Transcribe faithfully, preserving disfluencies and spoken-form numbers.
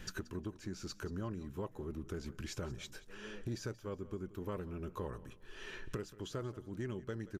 продукция с камиони и влакове до тези пристанища и след това да бъде товарена на кораби. През последната година обемите